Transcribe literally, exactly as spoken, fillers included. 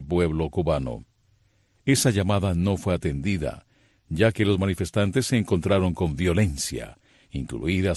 pueblo cubano. Esa llamada no fue atendida, ya que los manifestantes se encontraron con violencia, incluidas